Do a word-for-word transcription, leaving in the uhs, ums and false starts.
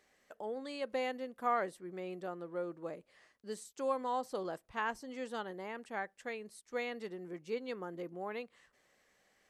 Only abandoned cars remained on the roadway. The storm also left passengers on an Amtrak train stranded in Virginia Monday morning.